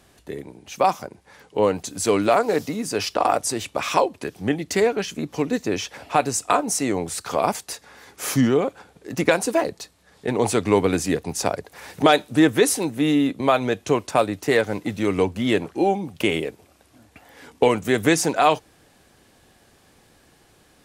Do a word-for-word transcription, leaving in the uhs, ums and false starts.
den Schwachen. Und solange dieser Staat sich behauptet, militärisch wie politisch, hat es Anziehungskraft für die ganze Welt in unserer globalisierten Zeit. Ich meine, wir wissen, wie man mit totalitären Ideologien umgehen. Und wir wissen auch,